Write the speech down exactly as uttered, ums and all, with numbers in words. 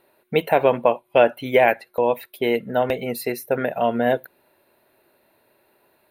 میتوان با قاطعیت گفت که نام این سیستم عمیق